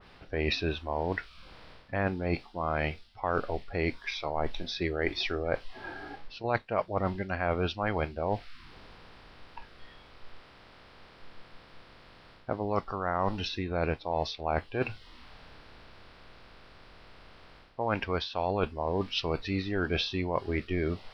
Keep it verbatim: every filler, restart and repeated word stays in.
faces mode and make my part opaque so I can see right through it. Select up what I'm going to have as my window. Have a look around to see that it's all selected. Go into a solid mode so it's easier to see what we do.